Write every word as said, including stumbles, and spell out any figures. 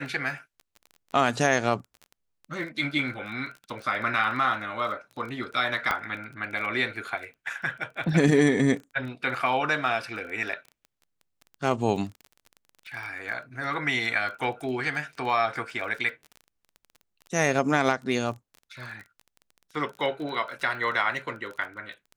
ใช่ไหมอ่าใช่ครับเฮ้ยจริงๆผมสงสัยมานานมากนะว่าแบบคนที่อยู่ใต้หน้ากากมันมันดาโลเรียนคือใครจนจนเขาได้มาเฉลยนี่แหละครับผมใช่อะแล้วก็มีเอ่อโกกูใช่ไหมตัวเขียวๆเล็กใช่ครับน่ารักดีครับๆใช่สรุปโกกูกับอาจารย์โยดานี่คนเดียวกันปะเนี่ย